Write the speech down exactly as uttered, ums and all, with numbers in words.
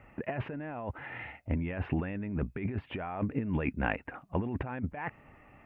S N L, and yes, landing the biggest job in late night. A little time back